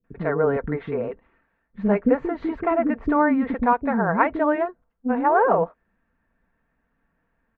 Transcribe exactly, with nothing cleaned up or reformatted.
which I really appreciate. She's like, this is, she's got a good story. You should talk to her. Hi, Jillian. Well, hello.